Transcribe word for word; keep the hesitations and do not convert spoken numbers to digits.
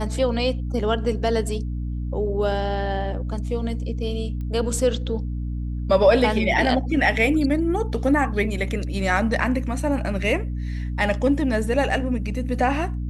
كان في أغنية الورد البلدي و... وكان في أغنية ايه تاني جابوا سيرته. ما بقولك يعني كان انا ممكن اغاني منه تكون عجباني، لكن يعني عند عندك مثلا انغام، انا كنت منزله الالبوم الجديد بتاعها